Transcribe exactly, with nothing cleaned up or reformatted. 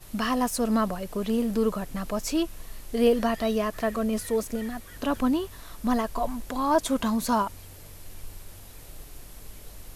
बालासोरमा भएको रेल दुर्घटनापछि रेलबाट यात्रा गर्ने सोचले मात्र पनि मलाई कम्प छुटाउँछ।